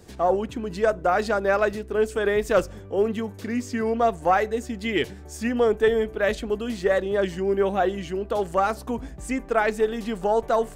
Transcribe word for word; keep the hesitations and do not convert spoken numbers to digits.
ao último dia da janela de transferências, onde o Criciúma vai decidir se mantém o empréstimo do Gerinha Júnior aí junto ao Vasco, se traz ele de volta ao